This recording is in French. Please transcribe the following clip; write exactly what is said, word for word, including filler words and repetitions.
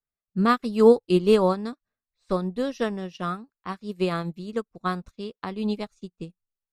Mario et Leone sont deux jeunes gens arrivés en ville pour entrer à l'université.